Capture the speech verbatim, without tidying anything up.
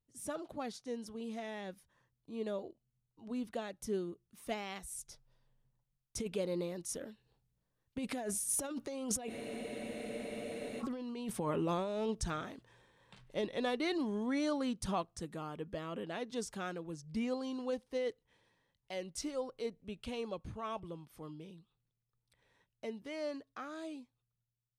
some questions we have, you know, we've got to fast to get an answer. Because some things like bothering me for a long time. And and I didn't really talk to God about it. I just kind of was dealing with it until it became a problem for me. And then I